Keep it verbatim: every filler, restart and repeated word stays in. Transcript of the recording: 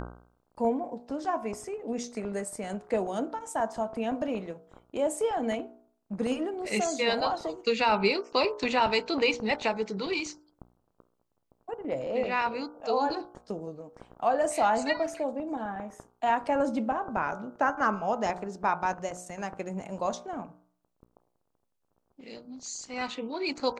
Como? Tu já visse o estilo desse ano? Porque o ano passado só tinha brilho. E esse ano, hein? Brilho no São Esse João, ano, achei que... tu já viu? Foi? Tu já viu tudo isso, né? Tu já viu tudo isso? Tu Mulher, já viu olha tudo? tudo. Olha só, as roupas que eu vi mais é aquelas de babado. Tá na moda, é aqueles babados descendo, aqueles negócios, não. Eu não sei, acho bonito roupa